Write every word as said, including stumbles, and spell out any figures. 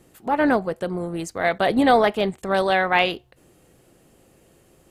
I don't know what the movies were, but you know, like in Thriller, right?